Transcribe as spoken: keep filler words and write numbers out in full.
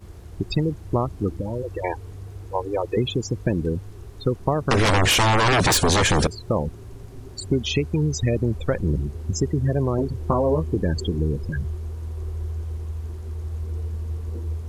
The timid flock looked all aghast, while the audacious offender, so far from having shown any disposition to assault, stood shaking his head and threatening, as if he had a mind to follow up the dastardly attack.